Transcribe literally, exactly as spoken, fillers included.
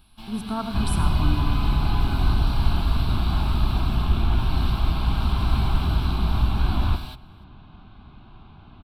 It was Barbara herself on the line.